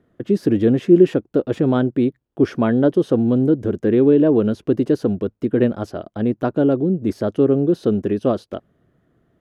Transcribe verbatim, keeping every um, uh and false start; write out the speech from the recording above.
ताची सृजनशील शक्त अशें मानपी कुश्मांडाचो संबंद धर्तरेवयल्या वनस्पतीच्या संपत्तीकडेन आसा आनी ताका लागून दिसाचो रंग संत्रेचो आसता.